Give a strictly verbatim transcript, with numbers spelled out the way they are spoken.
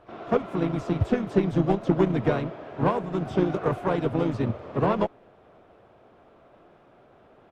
Hopefully we see two teams who want to win the game, rather than two that are afraid of losing. But I'm